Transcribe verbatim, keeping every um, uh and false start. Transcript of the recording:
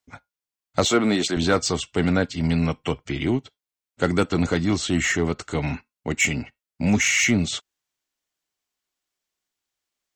Особенно если взяться вспоминать именно тот период, когда ты находился еще в таком очень мужчинском